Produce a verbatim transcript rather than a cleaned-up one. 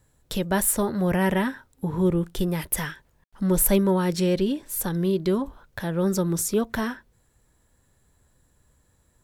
Kebaso Morara, Uhuru Kenyatta, Musaimo Wanjeri, Samido, Kalonzo Musyoka,